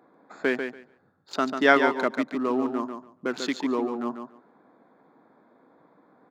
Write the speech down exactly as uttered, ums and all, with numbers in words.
Fe. Santiago capítulo uno, versículo uno.